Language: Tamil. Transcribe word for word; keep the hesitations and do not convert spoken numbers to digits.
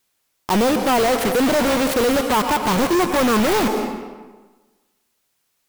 அமெரிக்கால சுதந்திர தேவி சிலையை பார்க்க படகுல போனோமே.